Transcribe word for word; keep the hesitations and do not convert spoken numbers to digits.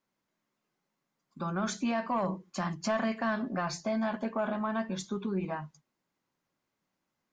Donostiako Txantxarrekan gazteen arteko harremanak estutu dira.